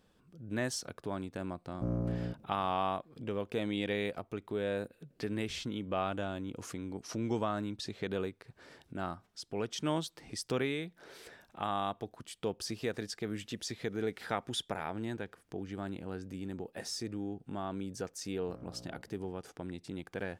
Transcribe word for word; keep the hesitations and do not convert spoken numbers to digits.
dnes aktuální témata a do velké míry aplikuje dnešní bádání o fungování psychedelik na společnost, historii. A pokud to psychiatrické využití psychedelik chápu správně, tak v používání L S D nebo acidu má mít za cíl vlastně aktivovat v paměti některé